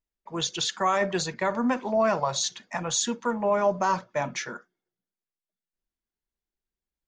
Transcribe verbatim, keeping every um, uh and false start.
was described as a government loyalist and a super-loyal backbencher.